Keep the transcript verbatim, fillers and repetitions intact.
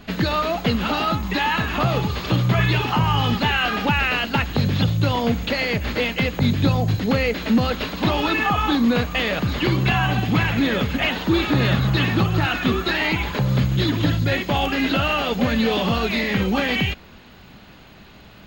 Go and hug that host. So spread your arms out wide like you just don't care. And if you don't weigh much, throw him up in the air. You gotta grab him and squeeze him. There's no time to think. You just may fall in love when you're hugging Wink.